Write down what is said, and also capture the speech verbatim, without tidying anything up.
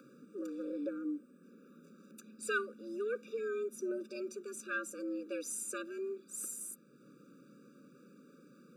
And, um, so your parents moved into this house, and there's seven